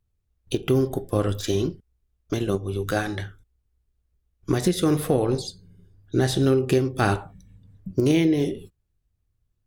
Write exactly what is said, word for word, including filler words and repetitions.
i tung kupoto ceng me lobo Uganda. Murchison Falls National Game Park ngene